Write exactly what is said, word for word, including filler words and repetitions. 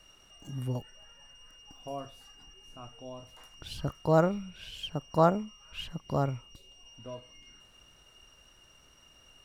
Vok. Horse. Sakor. Sakor. Sakor. Sakor. Dog.